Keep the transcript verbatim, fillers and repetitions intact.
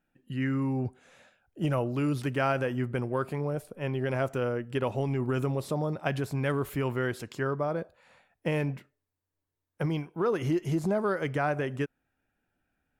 you, you know, lose the guy that you've been working with and you're going to have to get a whole new rhythm with someone. I just never feel very secure about it. And I mean, really, he, he's never a guy that gets